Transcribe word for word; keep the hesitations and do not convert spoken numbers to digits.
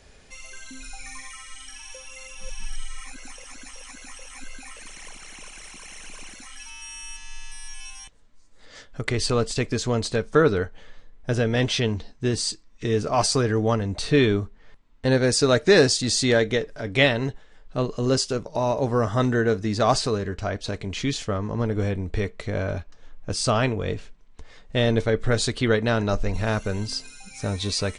Okay, so let's take this one step further. As I mentioned, this is oscillator one and two, and if I select this, you see I get again a, a list of all, over a hundred of these oscillator types I can choose from. I'm going to go ahead and pick uh, a sine wave, and if I press the key right now, nothing happens. It sounds just like